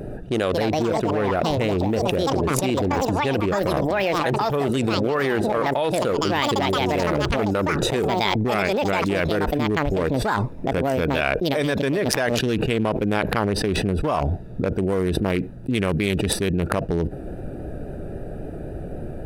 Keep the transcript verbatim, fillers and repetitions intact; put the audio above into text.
you know, they do have to worry about paying Mitch after the season, which is going to be a problem. And supposedly the Warriors are also on number two. Right, right, yeah, I read a few reports that said that. And that the Knicks actually came up in that conversation as well, that the Warriors might, you know, be interested in a couple of